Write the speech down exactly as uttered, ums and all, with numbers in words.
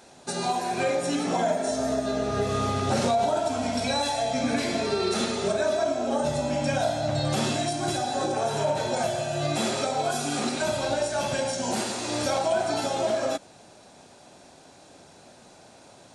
of creative words. And we are going to declare a decree. Whatever you want to be done, things which are not out of the way. We are going to declare financial breakthrough. We are going to promote the